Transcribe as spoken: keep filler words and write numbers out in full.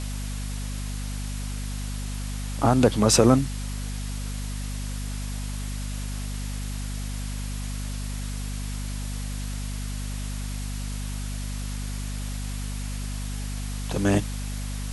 عندك مثلا تمام